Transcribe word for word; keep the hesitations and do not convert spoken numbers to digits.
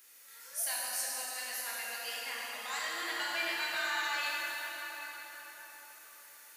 Sa pagsupport ka na sa aming mag-ina. Mabalan mo na, babay na, bye-bye!